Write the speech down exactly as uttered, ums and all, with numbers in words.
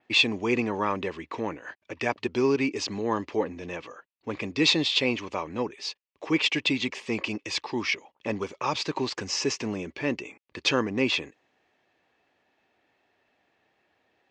waiting around every corner, adaptability is more important than ever. When conditions change without notice, quick strategic thinking is crucial, and with obstacles consistently impending, determination